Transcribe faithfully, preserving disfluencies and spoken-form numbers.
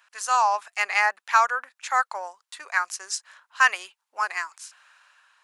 Dissolve and add powdered charcoal two ounces, honey one ounce.